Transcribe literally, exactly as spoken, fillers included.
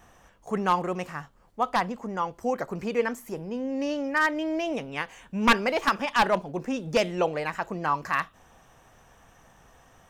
คุณน้องรู้ไหมคะว่าการที่คุณน้องพูดกับคุณพี่ด้วยน้ำเสียงนิ่งๆหน้านิ่งๆอย่างเงี้ยมันไม่ได้ทำให้อารมณ์ของคุณพี่เย็นลงเลยนะคะคุณน้องคะ